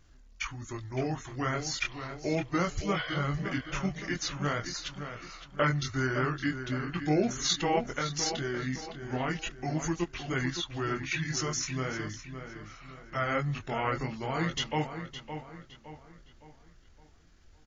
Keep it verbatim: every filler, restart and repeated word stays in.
To the northwest, o'er Bethlehem it took its rest, and there it did both stop and stay, right over the place where Jesus lay. And by the light of